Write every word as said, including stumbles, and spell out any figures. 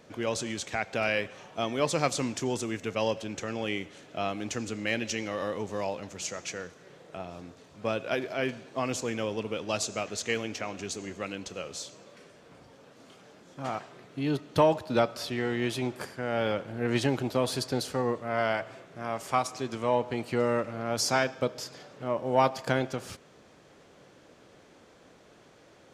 We also use Cacti. Um, we also have some tools that we've developed internally um, in terms of managing our, our overall infrastructure. Um, but I, I honestly know a little bit less about the scaling challenges that we've run into those. Uh, you talked that you're using uh, revision control systems for uh, uh, fastly developing your uh, site, but uh, what kind of